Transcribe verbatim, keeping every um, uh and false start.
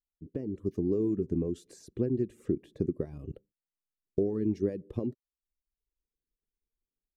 bent with a load of the most splendid fruit to the ground. Orange-red pump